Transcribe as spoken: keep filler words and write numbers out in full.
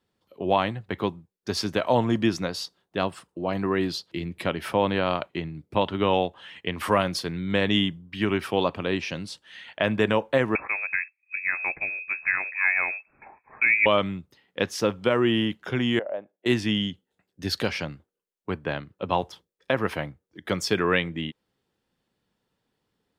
wine, because this is the only business. They have wineries in California, in Portugal, in France, in many beautiful appellations, and they know everything. Um, it's a very clear and easy discussion with them about everything, considering the